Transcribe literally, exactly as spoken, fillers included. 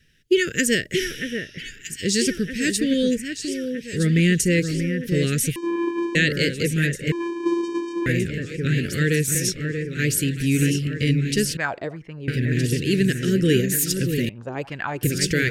You know, as a, you know, as a, as just a perpetual, perpetual romantic, romantic philosophy that it, it might. It, I'm an artist. I see beauty in just about everything you can imagine, even the ugliest of things. I can, I can extract.